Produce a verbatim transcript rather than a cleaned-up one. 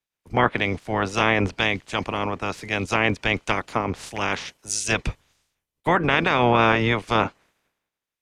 marketing for Zions Bank jumping on with us again. zions bank dot com slash zip. Gordon, I know uh, you've uh,